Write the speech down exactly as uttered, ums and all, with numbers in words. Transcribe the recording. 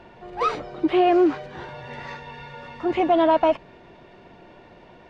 คุณพริมคุณพริมเป็นอะไรไป